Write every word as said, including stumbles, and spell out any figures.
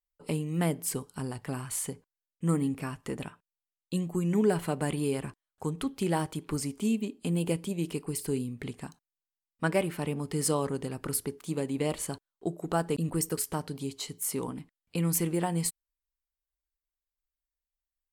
è in mezzo alla classe, non in cattedra, in cui nulla fa barriera, con tutti i lati positivi e negativi che questo implica. Magari faremo tesoro della prospettiva diversa occupata in questo stato di eccezione, e non servirà nessuno